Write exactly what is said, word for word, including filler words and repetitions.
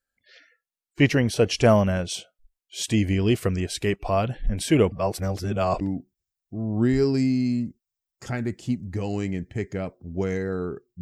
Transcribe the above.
featuring such talent as Steve Ely from the Escape Pod and Pseudo who really kind of keep going and pick up where